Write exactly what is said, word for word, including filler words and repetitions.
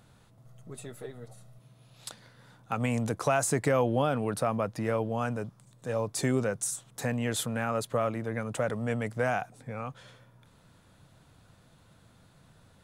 What's your favorites? I mean, the classic L one, we're talking about the L one, the, the L two, that's ten years from now, that's probably they're going to try to mimic that, you know?